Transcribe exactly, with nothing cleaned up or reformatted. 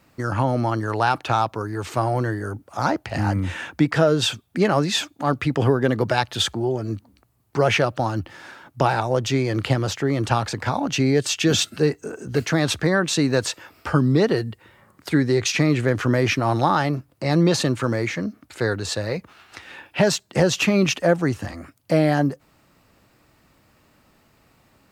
your home on your laptop or your phone or your iPad mm. because, you know, these aren't people who are going to go back to school and brush up on biology and chemistry and toxicology. It's just the the transparency that's permitted through the exchange of information online and misinformation, fair to say, has has changed everything. And